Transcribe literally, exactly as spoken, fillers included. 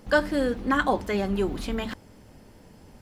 ก็คือหน้าอกจะยังอยู่ใช่ไหมคะ